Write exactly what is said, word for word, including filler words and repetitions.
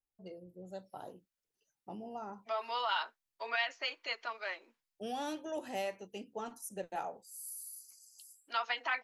Deus, Deus é pai. Vamos lá. Vamos lá. O meu é C I T também. Um ângulo reto tem quantos graus? noventa